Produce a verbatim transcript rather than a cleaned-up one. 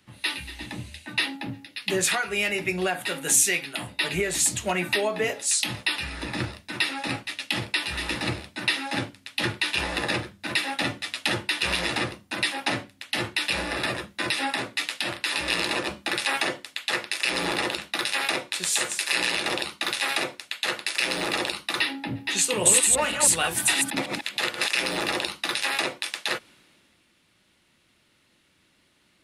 There's hardly anything left of the signal, but here's twenty-four bits. Just, just little strikes left.